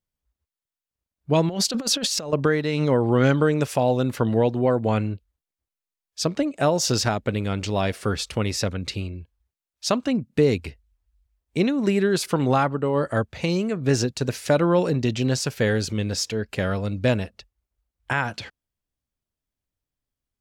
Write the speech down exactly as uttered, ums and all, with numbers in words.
While most of us are celebrating or remembering the fallen from World War One, something else is happening on July first, twenty seventeen. Something big. Innu leaders from Labrador are paying a visit to the Federal Indigenous Affairs Minister Carolyn Bennett at